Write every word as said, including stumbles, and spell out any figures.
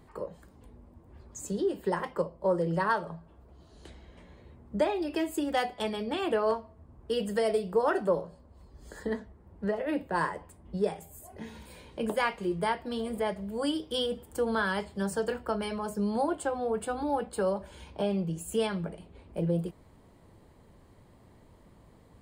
Sí, flaco o delgado. Then you can see that en enero, it's very gordo. Very fat. Yes. Exactly. That means that we eat too much. Nosotros comemos mucho, mucho, mucho en diciembre. El veinte